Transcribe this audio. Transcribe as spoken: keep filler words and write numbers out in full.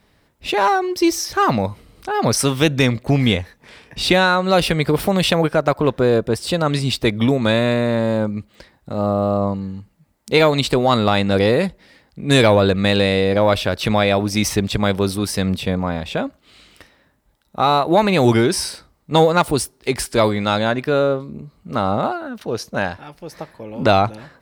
Și am zis, ha mă, hai mă, să vedem cum e. Și am luat și eu microfonul și am urcat acolo pe, pe scenă, am zis niște glume, uh, erau niște one-linere, nu erau ale mele, erau așa, ce mai auzisem, ce mai văzusem, ce mai așa. Uh, oamenii au râs, nu, n-a fost extraordinar, adică, na, a fost, na. A fost acolo. Da. da.